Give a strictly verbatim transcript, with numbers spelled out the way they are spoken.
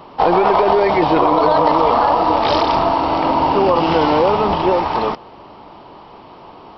Ay böyle galiba geçerim. Duvarım ne? Yardım güzel.